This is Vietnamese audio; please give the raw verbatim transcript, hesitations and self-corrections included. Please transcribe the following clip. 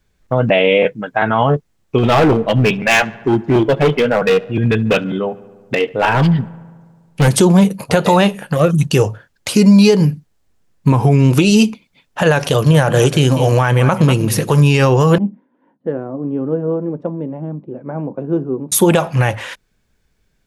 Nó đẹp mà ta nói, tôi nói luôn, ở miền Nam tôi chưa có thấy chỗ nào đẹp như Ninh Bình luôn, đẹp lắm. Nói chung ấy, theo tôi ấy, nói về kiểu thiên nhiên mà hùng vĩ hay là kiểu như nào đấy thì ở ngoài miền Bắc mình sẽ có nhiều hơn, nhiều nơi hơn, nhưng mà trong miền Nam thì lại mang một cái hơi hướng sôi động này,